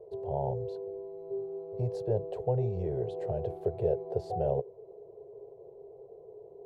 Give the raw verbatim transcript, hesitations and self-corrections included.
his palms. He'd spent twenty years trying to forget the smell